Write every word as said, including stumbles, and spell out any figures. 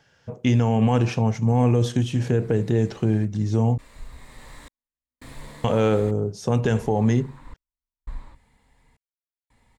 énormément de changements lorsque tu fais peut-être, euh, disons, euh, sans t'informer.